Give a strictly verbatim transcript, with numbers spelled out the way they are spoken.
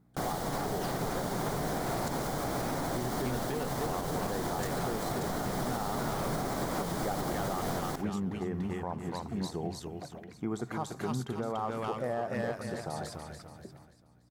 Weaned him from his easel. He was accustomed to go out for air and exercise.